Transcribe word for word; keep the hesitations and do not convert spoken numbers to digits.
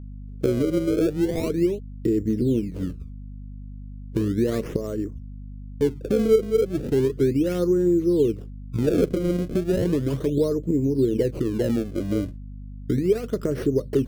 olubimala byalyo ebirungi ebyafaayo ekkubo ly'ebisolo erya Rwenzori lyatandikibwa mu mwaka gwa lukumi mu lwenda kyenda mu gumu lyakakasibwa